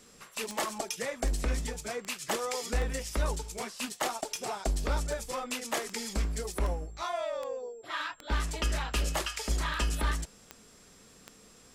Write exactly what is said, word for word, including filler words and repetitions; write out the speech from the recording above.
Your mama gave it to you, baby girl, let it show. Once you pop, lock, drop it for me, maybe we could roll. Oh! Pop, lock, and drop it.